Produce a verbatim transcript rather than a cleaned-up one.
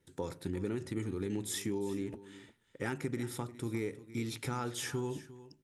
sport, mi è veramente piaciuto, le emozioni e anche per il fatto che il calcio